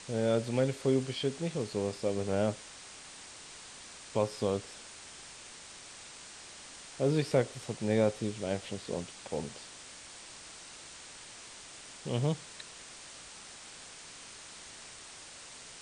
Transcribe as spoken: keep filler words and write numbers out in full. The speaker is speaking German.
Naja, also meine For You besteht nicht aus sowas, aber naja, was soll's. Also ich sag, das hat negativen Einfluss und Punkt. Mhm.